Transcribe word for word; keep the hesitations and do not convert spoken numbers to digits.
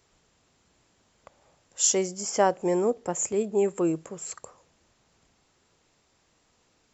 шестьдесят минут последний выпуск